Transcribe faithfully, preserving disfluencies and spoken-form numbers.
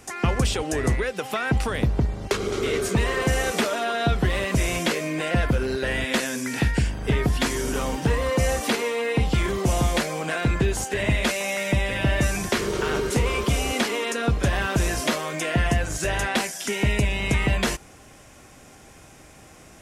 I wish I would've read the fine print. It's never ending in Neverland. If you don't live here, you won't understand. I'm taking it about as long as I can.